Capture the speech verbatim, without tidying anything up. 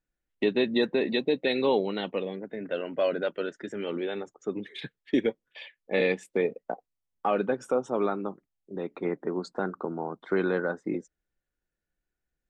Yo te, yo te, yo te tengo una, perdón que te interrumpa ahorita, pero es que se me olvidan las cosas muy rápido. Este, a- ahorita que estabas hablando de que te gustan como thriller así